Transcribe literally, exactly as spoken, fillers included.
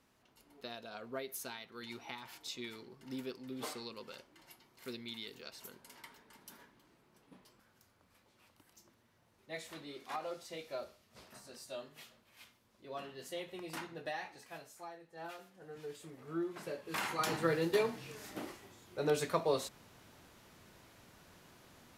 that uh, right side where you have to leave it loose a little bit for the media adjustment. Next, for the auto take-up system, you want to do the same thing as you did in the back, just kind of slide it down, and then there's some grooves that this slides right into. Then there's a couple of